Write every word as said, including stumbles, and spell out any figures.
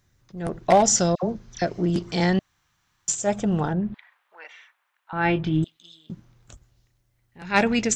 Note also that we end the second one with I D E. Now, how do we decide